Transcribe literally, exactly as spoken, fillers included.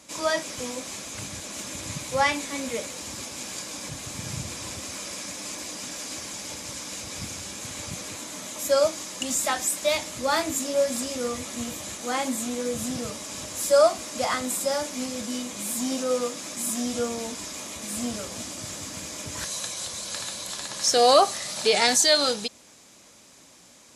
equals to one hundred. So we subtract one hundred with one hundred. So the answer will be zero zero zero. So the answer will be